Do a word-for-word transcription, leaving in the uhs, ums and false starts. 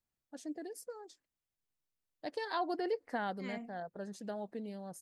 Acho interessante. É que é algo delicado, né, É, cara? Pra gente dar uma opinião